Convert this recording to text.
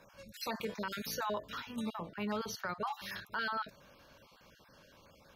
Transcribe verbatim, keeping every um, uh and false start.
second time, so I know, I know the struggle. Uh,